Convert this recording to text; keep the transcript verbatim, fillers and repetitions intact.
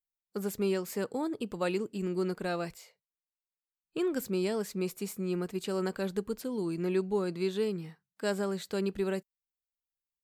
Засмеялся он и повалил Ингу на кровать. Инга смеялась вместе с ним, отвечала на каждый поцелуй, на любое движение. Казалось, что они превратились